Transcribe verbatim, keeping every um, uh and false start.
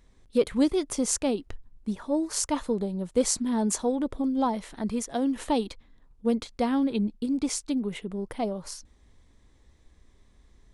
Yet with its escape, the whole scaffolding of this man's hold upon life and his own fate went down in indistinguishable chaos.